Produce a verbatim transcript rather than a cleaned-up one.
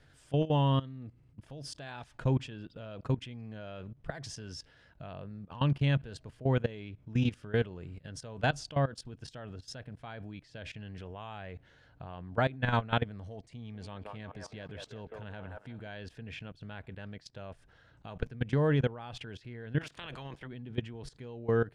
full-on, full-staff coaches, uh, coaching uh, practices um, on campus before they leave for Italy. And so that starts with the start of the second five-week session in July. Um, right now, not even the whole team is on campus yet. They're still kind of having a few guys finishing up some academic stuff. Uh, but the majority of the roster is here, and they're just kind of going through individual skill work,